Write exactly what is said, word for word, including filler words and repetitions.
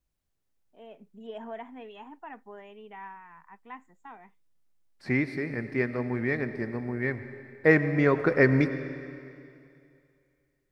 eh, diez horas de viaje para poder ir a, a clases, ¿sabes? Sí, sí, entiendo muy bien, entiendo muy bien. En mi, oc- en mi